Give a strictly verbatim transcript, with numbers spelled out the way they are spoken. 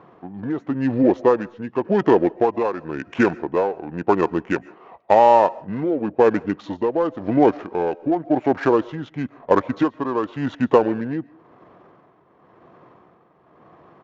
вместо него ставить не какой-то вот подаренный кем-то, да, непонятно кем, а новый памятник создавать, вновь э, конкурс общероссийский, архитекторы российские там именит.